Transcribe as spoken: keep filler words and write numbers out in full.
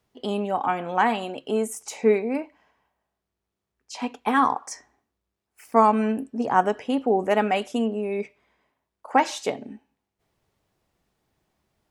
in your own lane is to check out from the other people that are making you question.